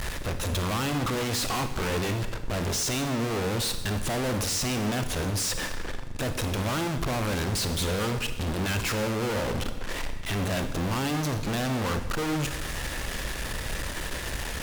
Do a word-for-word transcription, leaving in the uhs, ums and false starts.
that the divine grace operated by the same rules and followed the same methods that the divine providence observed in the natural world, and that the minds of men were purged